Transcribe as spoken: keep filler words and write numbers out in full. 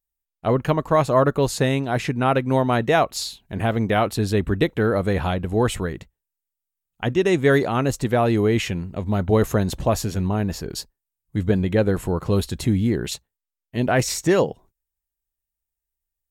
I would come across articles saying I should not ignore my doubts, and having doubts is a predictor of a high divorce rate. I did a very honest evaluation of my boyfriend's pluses and minuses. We've been together for close to two years, and I still